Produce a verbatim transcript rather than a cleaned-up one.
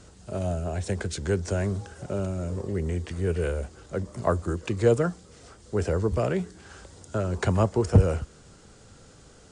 Uh, I think it's a good thing. Uh, we need to get a, a, our group together with everybody, uh, come up with a